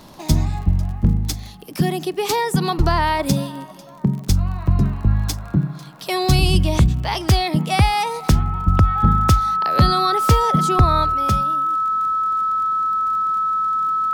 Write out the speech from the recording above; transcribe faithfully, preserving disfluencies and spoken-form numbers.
You couldn't keep your hands on my body. Can we get back there again? I really wanna feel that you want me.